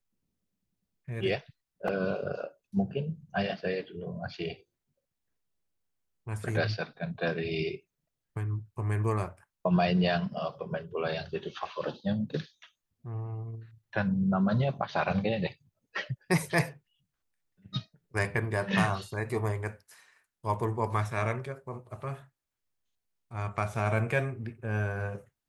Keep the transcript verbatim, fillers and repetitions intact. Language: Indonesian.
Iya, uh, mungkin ayah saya dulu masih, masih berdasarkan dari pemain, pemain bola, pemain yang uh, pemain bola yang jadi favoritnya mungkin, hmm. dan namanya Pasaran kayaknya deh. Saya kan nggak tahu, saya cuma ingat walaupun pemasaran kan apa uh, Pasaran kan uh,